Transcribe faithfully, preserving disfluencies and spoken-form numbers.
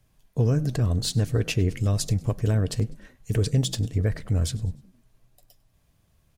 Although the dance never achieved lasting popularity, it was instantly recognizable.